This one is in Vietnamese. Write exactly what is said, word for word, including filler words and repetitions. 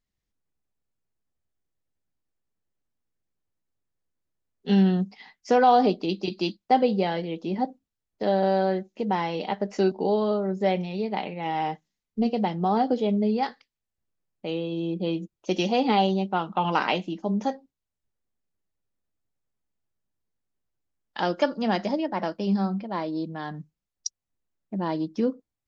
Ừ. Solo thì chị chị chị tới bây giờ thì chị thích ờ, cái bài Aperture của Rosé này, với lại là mấy cái bài mới của Jennie á, thì thì thì chị thấy hay nha, còn còn lại thì không thích. ờ cái, nhưng mà chị thích cái bài đầu tiên hơn, cái bài gì mà cái bài gì trước